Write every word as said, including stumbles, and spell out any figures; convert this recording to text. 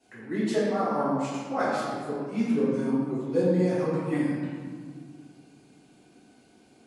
to reach at my arms twice before either of them would lend me a helping hand.